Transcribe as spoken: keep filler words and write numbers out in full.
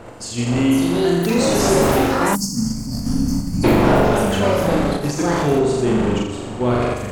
So you need... Is the cause of the individual's work ethic